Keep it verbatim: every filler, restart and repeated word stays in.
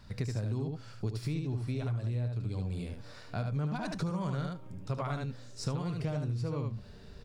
تسألوه وتفيدوا في عملياته اليومية. من بعد كورونا طبعا سواء كان بسبب